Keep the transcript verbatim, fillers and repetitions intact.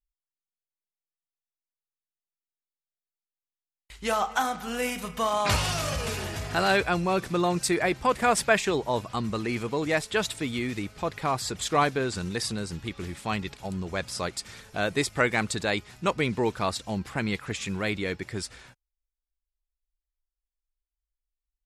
You're unbelievable. Hello and welcome along to a podcast special of Unbelievable. Yes, just for you, the podcast subscribers and listeners and people who find it on the website. Uh, this programme today not being broadcast on Premier Christian Radio because